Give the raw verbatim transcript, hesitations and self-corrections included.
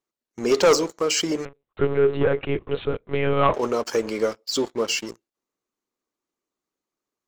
Metasuchmaschinen bündeln die Ergebnisse mehrerer unabhängiger Suchmaschinen.